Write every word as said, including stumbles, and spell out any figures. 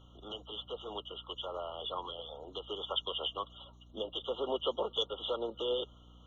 Me entristece mucho escuchar a Jaume decir estas cosas, ¿no? Me entristece mucho porque precisamente